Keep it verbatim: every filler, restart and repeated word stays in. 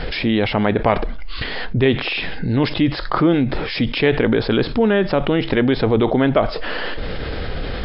și așa mai departe. Deci, nu știți când și ce trebuie să le spuneți, atunci trebuie să vă documentați.